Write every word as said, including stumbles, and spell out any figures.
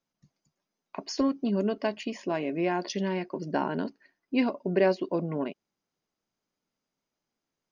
Absolutní hodnota čísla je vyjádřena jako vzdálenost jeho obrazu od nuly.